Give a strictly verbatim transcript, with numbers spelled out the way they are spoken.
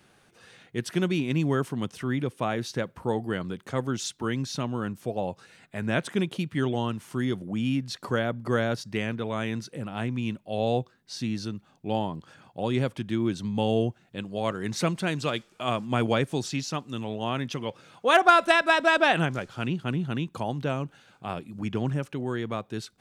It's going to be anywhere from a three to five step program that covers spring, summer, and fall, and that's going to keep your lawn free of weeds, crabgrass, dandelions, and I mean all season long. All you have to do is mow and water. And sometimes, like, uh, my wife will see something in the lawn, and she'll go, "What about that, blah, blah, blah?" And I'm like, honey, honey, honey, calm down. Uh, we don't have to worry about this.